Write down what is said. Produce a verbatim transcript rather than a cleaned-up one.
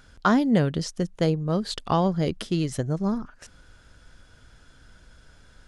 I noticed that they most all had keys in the locks.